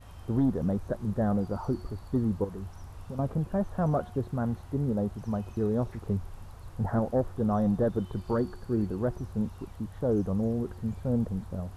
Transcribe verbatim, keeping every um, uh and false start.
The reader may set me down as a hopeless busybody, when I confess how much this man stimulated my curiosity, and how often I endeavoured to break through the reticence which he showed on all that concerned himself.